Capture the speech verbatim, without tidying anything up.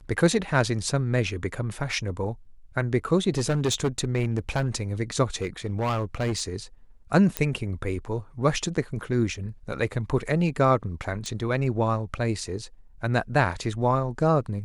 because it has in some measure become fashionable, and because it is understood to mean the planting of exotics in wild places, unthinking people rush to the conclusion that they can put any garden plants into any wild places, and that that is wild gardening.